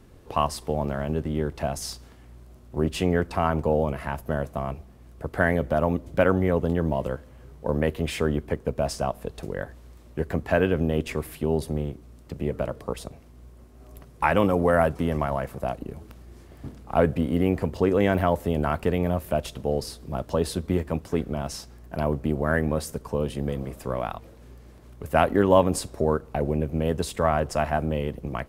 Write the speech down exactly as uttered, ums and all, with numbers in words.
possible on their end of the year tests, reaching your time goal in a half marathon, preparing a better, better meal than your mother, or making sure you pick the best outfit to wear. Your competitive nature fuels me to be a better person. I don't know where I'd be in my life without you. I would be eating completely unhealthy and not getting enough vegetables. My place would be a complete mess, and I would be wearing most of the clothes you made me throw out. Without your love and support, I wouldn't have made the strides I have made in my